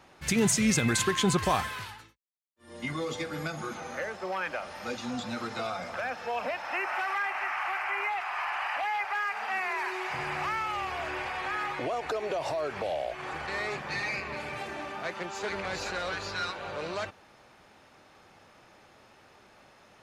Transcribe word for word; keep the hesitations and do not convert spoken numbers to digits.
T and C's and restrictions apply. Heroes get remembered. Here's the windup. Legends never die. Fastball hit deep to right. This could be it. Way back there. Oh, welcome to Hardball. Today, I consider myself a lucky.